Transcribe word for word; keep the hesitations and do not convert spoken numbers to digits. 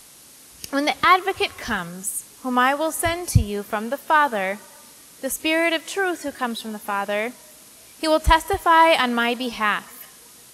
When the Advocate comes, whom I will send to you from the Father, the Spirit of truth who comes from the Father, he will testify on my behalf.